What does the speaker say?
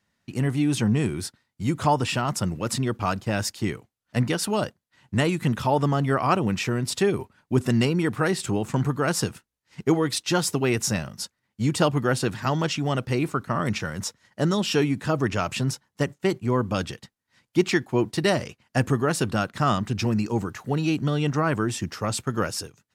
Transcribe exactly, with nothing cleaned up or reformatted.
Interviews or news, you call the shots on what's in your podcast queue. And guess what? Now you can call them on your auto insurance too, with the Name Your Price tool from Progressive. It works just the way it sounds. You tell Progressive how much you want to pay for car insurance, and they'll show you coverage options that fit your budget. Get your quote today at Progressive dot com to join the over twenty-eight million drivers who trust Progressive.